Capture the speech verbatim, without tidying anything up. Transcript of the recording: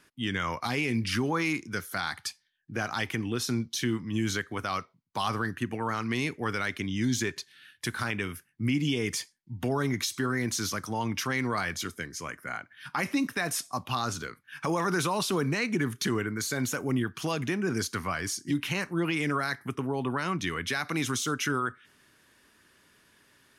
You know, I enjoy the fact that I can listen to music without bothering people around me, or that I can use it to kind of mediate boring experiences like long train rides or things like that. I think that's a positive. However, there's also a negative to it in the sense that when you're plugged into this device, you can't really interact with the world around you. A Japanese researcher